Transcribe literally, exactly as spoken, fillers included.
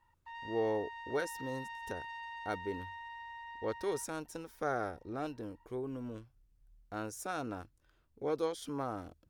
Wɔ Westminster Abbey no, wɔtoo santen faa London kurow no mu ansana wɔdɔsoma